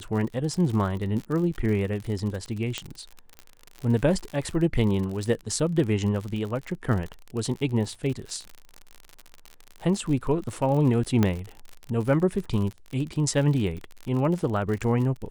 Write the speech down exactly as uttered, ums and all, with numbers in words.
were in Edison's mind in an early period of his investigations, when the best expert opinion was that the subdivision of the electric current was an ignis fatuus. Hence we quote the following notes he made, November fifteenth, eighteen seventy-eight, in one of the laboratory notebooks.